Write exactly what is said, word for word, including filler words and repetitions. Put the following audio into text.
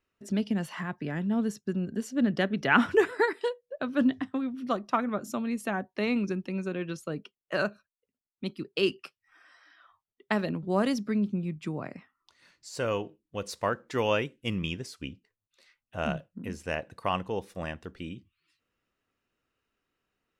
It's making us happy. I know this been this has been a Debbie Downer of an we've, like, talking about so many sad things and things that are just like, ugh, make you ache. Evan, what is bringing you joy? So, what sparked joy in me this week uh, Mhm. is that the Chronicle of Philanthropy